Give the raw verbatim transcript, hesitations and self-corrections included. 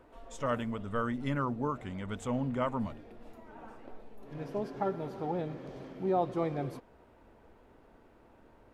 starting with the very inner working of its own government. And as those Cardinals go in, we all join them.